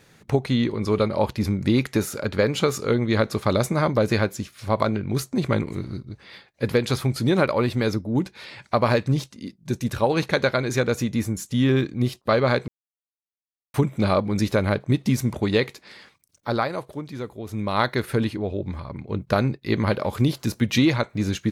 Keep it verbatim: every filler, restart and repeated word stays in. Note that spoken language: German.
Pookie und so dann auch diesen Weg des Adventures irgendwie halt so verlassen haben, weil sie halt sich verwandeln mussten. Ich meine, Adventures funktionieren halt auch nicht mehr so gut, aber halt nicht, die Traurigkeit daran ist ja, dass sie diesen Stil nicht beibehalten gefunden haben und sich dann halt mit diesem Projekt allein aufgrund dieser großen Marke völlig überhoben haben und dann eben halt auch nicht das Budget hatten, dieses Spiel